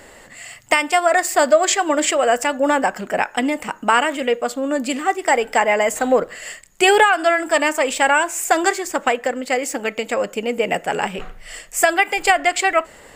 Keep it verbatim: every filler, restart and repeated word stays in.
त्यांच्यावर सदोष मनुष्यवधाचा गुन्हा दाखल करा, अन्यथा बारा जुलैपासून जिल्हाधिकारी कार्यालयासमोर तीव्र आंदोलन करण्याचा इशारा संघर्ष सफाई कर्मचारी संघटनेच्या वतीने देण्यात आला आहे। संघटनेचे अध्यक्ष डॉ